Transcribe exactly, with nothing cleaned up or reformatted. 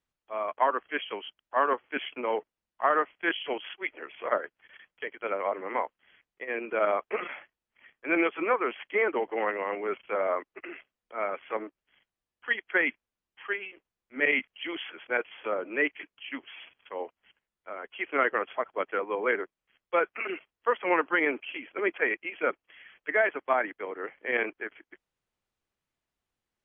uh, artificial, artificial, artificial sweeteners. Sorry, can't get that out of my mouth. And uh, and then there's another scandal going on with uh, uh, some prepaid, pre-made juices. That's uh, naked juice. So uh, Keith and I are going to talk about that a little later. But first, I want to bring in Keith. Let me tell you, he's a the guy's a bodybuilder, and if